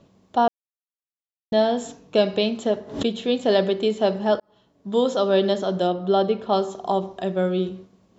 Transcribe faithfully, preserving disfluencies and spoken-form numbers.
Awareness campaigns featuring celebrities have helped boost awareness of the bloody cost of ivory.